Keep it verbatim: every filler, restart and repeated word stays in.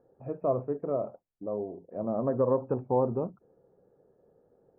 بحس على فكرة، لو يعني أنا جربت الحوار ده،